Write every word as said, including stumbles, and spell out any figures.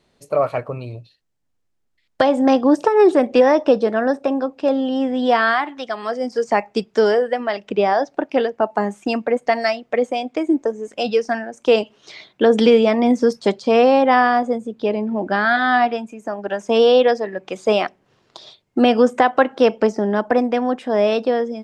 es trabajar con niños? Pues me gusta en el sentido de que yo no los tengo que lidiar, digamos, en sus actitudes de malcriados, porque los papás siempre están ahí presentes, entonces ellos son los que los lidian en sus chocheras, en si quieren jugar, en si son groseros o lo que sea. Me gusta porque pues uno aprende mucho de ellos,